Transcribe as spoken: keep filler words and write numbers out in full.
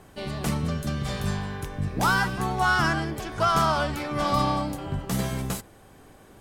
One for one to call your own.